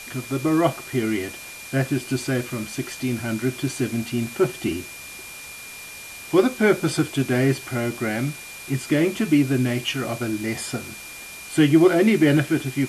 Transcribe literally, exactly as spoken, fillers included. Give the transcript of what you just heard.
of the Baroque period, that is to say from sixteen hundred to seventeen fifty. For the purpose of today's program, it's going to be the nature of a lesson. So you will only benefit if you